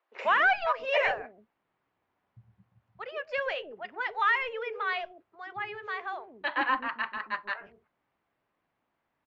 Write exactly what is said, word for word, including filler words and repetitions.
Why are you here? What are you doing? What, what, why are you in my, why, why are you in my home?